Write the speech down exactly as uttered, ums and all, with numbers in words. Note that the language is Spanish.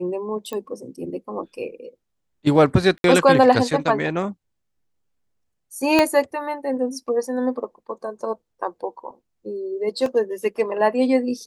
entiende mucho y pues entiende como que, Igual pues ya te dio pues la cuando la gente calificación también, falta. ¿no? Sí, exactamente, entonces por eso no me preocupo tanto tampoco. Y de hecho, pues desde que me la dio yo dije,